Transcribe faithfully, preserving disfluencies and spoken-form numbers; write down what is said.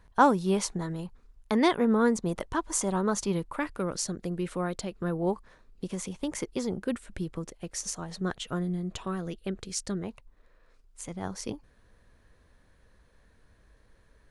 Oh, yes, Mummy. And that reminds me that Papa said I must eat a cracker or something before I take my walk, because he thinks it isn't good for people to exercise much on an entirely empty stomach, said Elsie.